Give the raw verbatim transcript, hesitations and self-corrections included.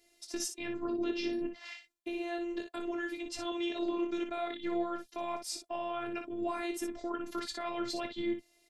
and religion. And I'm wondering if you can tell me a little bit about your thoughts on why it's important for scholars like you